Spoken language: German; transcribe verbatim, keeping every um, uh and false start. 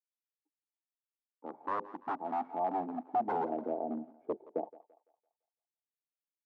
Das hört sich nach einer Tarnung im Kuba-Lager an, Schätzler.